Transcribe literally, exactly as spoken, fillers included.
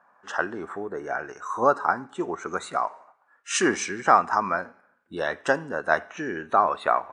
陈立夫的眼里，和谈就是个笑话。事实上他们也真的在制造笑话。